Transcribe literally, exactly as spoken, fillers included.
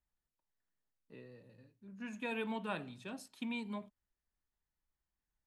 E, Rüzgarı modelleyeceğiz. Kimi